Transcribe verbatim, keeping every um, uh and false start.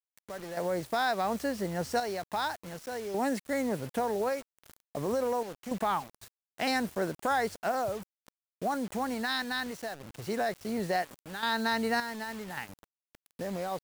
that weighs five ounces, and he'll sell you a pot, and he'll sell you a windscreen with a total weight of a little over two pounds. And for the price of one hundred twenty-nine ninety-seven, because he likes to use that nine ninety-nine ninety-nine. Then we also